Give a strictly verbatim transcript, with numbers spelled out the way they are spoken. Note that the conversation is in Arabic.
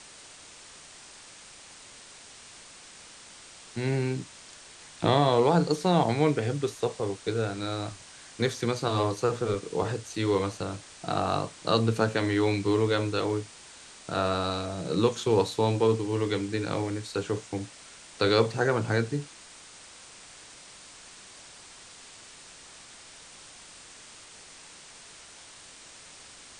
امم اه الواحد اصلا عموما بيحب السفر وكده يعني. انا نفسي مثلا اسافر واحد سيوه مثلا، آه، اقضي فيها كام يوم، بيقولوا جامده قوي. آه الاقصر واسوان برضه بيقولوا جامدين قوي، نفسي اشوفهم. انت جربت حاجه من الحاجات دي؟